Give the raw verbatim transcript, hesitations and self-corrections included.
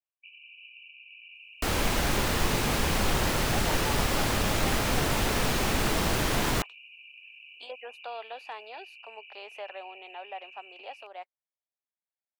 Y ellos todos los años como que se reúnen a hablar en familia sobre